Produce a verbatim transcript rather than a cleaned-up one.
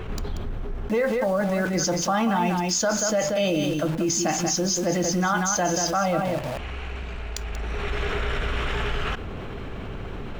Therefore, there is a finite subset A of these sentences that is not satisfiable.